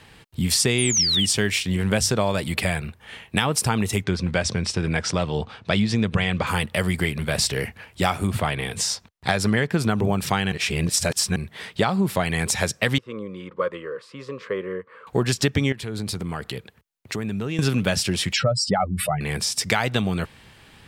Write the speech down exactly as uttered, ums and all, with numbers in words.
You've saved, you've researched, and you've invested all that you can. Now it's time to take those investments to the next level by using the brand behind every great investor, Yahoo Finance. As America's number one finance chain, Yahoo Finance has everything you need, whether you're a seasoned trader or just dipping your toes into the market. Join the millions of investors who trust Yahoo Finance to guide them on their